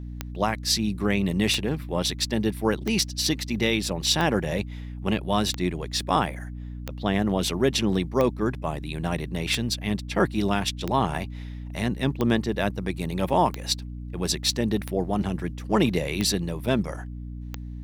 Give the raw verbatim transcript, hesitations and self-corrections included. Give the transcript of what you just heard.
Black Sea Grain Initiative was extended for at least sixty days on Saturday when it was due to expire. The plan was originally brokered by the United Nations and Turkey last July and implemented at the beginning of August. It was extended for one hundred twenty days in November.